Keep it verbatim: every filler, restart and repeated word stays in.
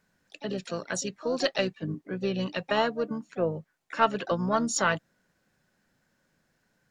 a little as he pulled it open, revealing a bare wooden floor covered on one side